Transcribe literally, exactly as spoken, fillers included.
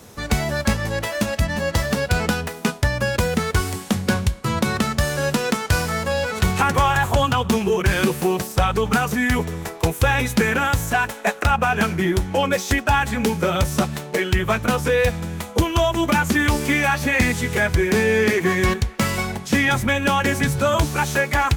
Agora é Ronaldo Moreno, força do Brasil. Com fé e esperança, é trabalho a mil, honestidade e mudança, ele vai trazer o novo Brasil que a gente quer ver. Dias melhores estão pra chegar,